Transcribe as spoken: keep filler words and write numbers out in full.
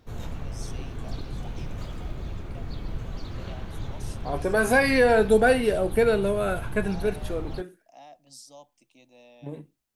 هتبقى زي دبي او كده، اللي هو حكايه الفيرتشوال وكده. آه بالظبط كده.